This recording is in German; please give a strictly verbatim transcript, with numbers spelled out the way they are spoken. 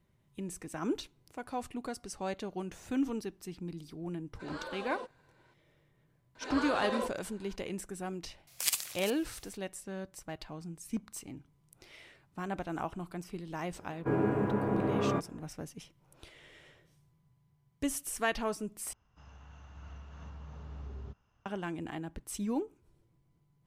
Insgesamt verkauft Lukas bis heute rund fünfundsiebzig Millionen Tonträger. Studioalben veröffentlicht er insgesamt elf, das letzte zweitausendsiebzehn. Waren aber dann auch noch ganz viele Live-Alben und Compilations und was weiß ich. Bis zweitausendzehn jahrelang in einer Beziehung.